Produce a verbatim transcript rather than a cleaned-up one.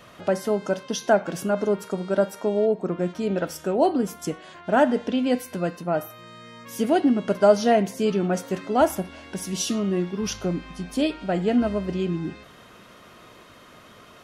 Поселка Артышта Краснобродского городского округа Кемеровской области рады приветствовать вас! Сегодня мы продолжаем серию мастер-классов, посвященную игрушкам детей военного времени.